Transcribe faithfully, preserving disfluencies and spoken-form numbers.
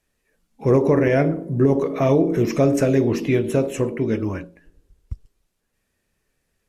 Orokorrean, blog hau euskaltzale guztiontzat sortu genuen.